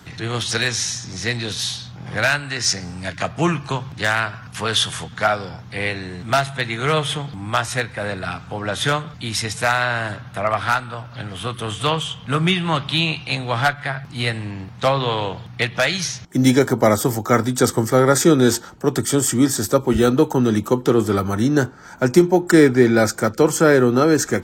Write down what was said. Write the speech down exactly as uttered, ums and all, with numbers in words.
Tuvimos tres incendios grandes en Acapulco, ya fue sofocado el más peligroso, más cerca de la población, y se está trabajando en los otros dos. Lo mismo aquí en Oaxaca y en todo el país. Indica que para sofocar dichas conflagraciones, Protección Civil se está apoyando con helicópteros de la Marina, al tiempo que de las catorce aeronaves que